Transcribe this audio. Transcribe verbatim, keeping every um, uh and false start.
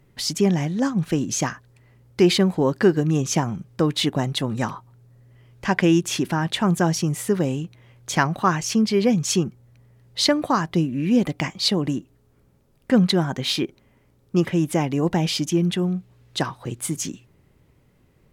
时间来浪费一下，对生活各个面向都至关重要。它可以启发创造性思维，强化心智韧性，深化对愉悦的感受力。更重要的是，你可以在留白时间中找回自己。